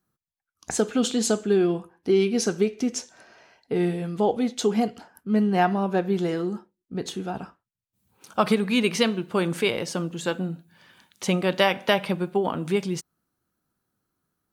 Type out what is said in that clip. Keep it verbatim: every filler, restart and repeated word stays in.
Så pludselig så blev det ikke så vigtigt, øh, hvor vi tog hen, men nærmere hvad vi lavede, mens vi var der. Og kan du give et eksempel på en ferie, som du sådan tænker, der, der kan beboeren virkelig